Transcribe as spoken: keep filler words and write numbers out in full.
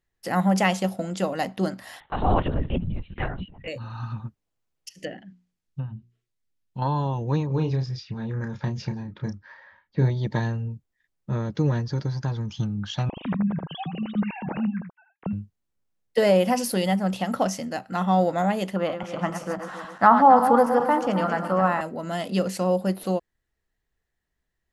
然后加一些红酒来炖，然后就会飞进去这样去。对，啊，是的。嗯，哦，我也我也就是喜欢用那个番茄来炖，就一般，呃，炖完之后都是那种挺酸。对，它是属于那种甜口型的，然后我妈妈也特别喜欢吃。然后除了这个番茄牛腩之外，我们有时候会做。